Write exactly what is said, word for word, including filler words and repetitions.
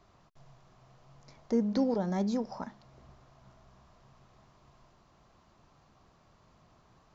Ты дура, Надюха!